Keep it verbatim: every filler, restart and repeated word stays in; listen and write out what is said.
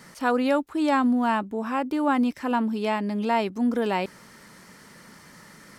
सावरियाव फैया मुवा बहा देवानि खालामहैया नोंलाय बुंग्रोलाय.